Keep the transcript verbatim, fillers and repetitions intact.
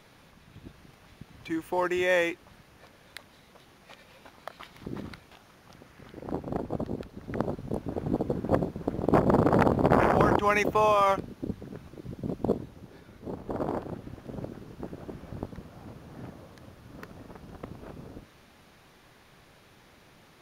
two forty-eight. four twenty-four.